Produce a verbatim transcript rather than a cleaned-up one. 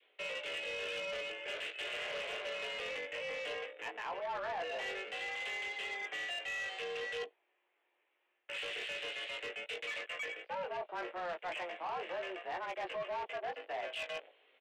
And now we are ready. So no time for refreshing pauses, then I guess we'll go on to this stage.